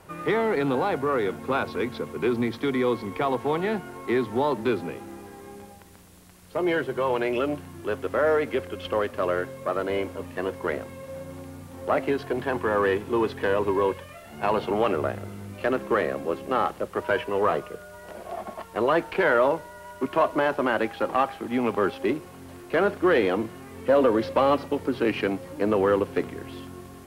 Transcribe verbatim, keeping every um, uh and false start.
Here in the Library of Classics at the Disney Studios in California is Walt Disney. Some years ago in England lived a very gifted storyteller by the name of Kenneth Grahame. Like his contemporary Lewis Carroll, who wrote Alice in Wonderland, Kenneth Grahame was not a professional writer. And like Carroll, who taught mathematics at Oxford University, Kenneth Grahame held a responsible position in the world of figures.